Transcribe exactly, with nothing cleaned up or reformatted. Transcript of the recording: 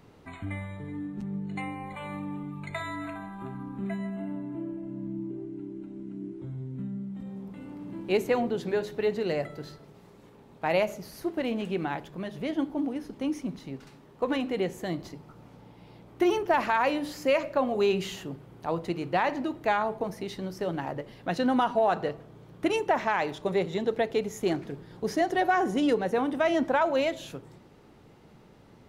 Esse é um dos meus prediletos. Parece super enigmático, mas vejam como isso tem sentido. Como é interessante. trinta raios cercam o eixo. A utilidade do carro consiste no seu nada. Imagina uma roda, trinta raios convergindo para aquele centro. O centro é vazio, mas é onde vai entrar o eixo.